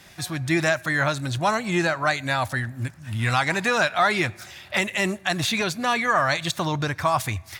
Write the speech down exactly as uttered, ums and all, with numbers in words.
would do that for your husbands. Why don't you do that right now for your, you're not going to do it, are you? And, and, and she goes, no, you're all right. Just a little bit of coffee.